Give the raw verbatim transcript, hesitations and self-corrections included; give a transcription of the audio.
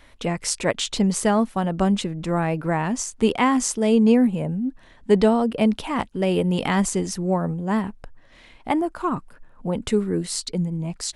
Jack stretched himself on a bunch of dry grass. The ass lay near him, the dog and cat lay in the ass's warm lap, and the cock went to roost in the next